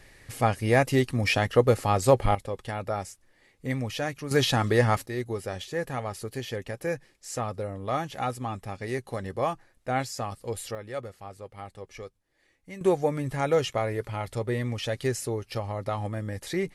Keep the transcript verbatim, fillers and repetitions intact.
موفقیت یک موشک را به فضا پرتاب کرده است. این موشک روز شنبه هفته گذشته توسط شرکت سادرن لانچ از منطقه کونیبا در ساوت استرالیا به فضا پرتاب شد. این دومین تلاش برای پرتاب این موشک صد و چهارده متری